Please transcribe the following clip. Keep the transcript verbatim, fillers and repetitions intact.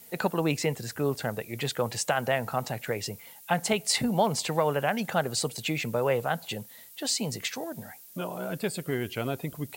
a couple of weeks into the school term that you're just going to stand down contact tracing and take two months to roll out any kind of a substitution by way of antigen just seems extraordinary. No, I disagree with John. I think we